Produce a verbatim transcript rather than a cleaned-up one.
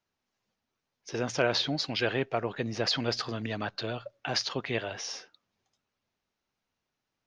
Ces installations sont gérées par l'organisation d'astronomie amateur Astro-Queyras.